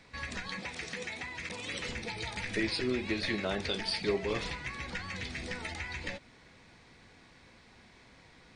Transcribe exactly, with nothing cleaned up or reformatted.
Basically gives you nine times skill buff.